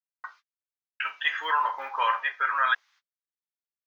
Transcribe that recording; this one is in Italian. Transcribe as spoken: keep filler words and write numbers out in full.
Tutti furono concordi per una legge.